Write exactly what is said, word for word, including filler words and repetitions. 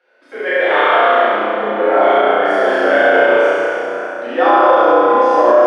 To make the outline, what I researched back was, do y'all know who these stars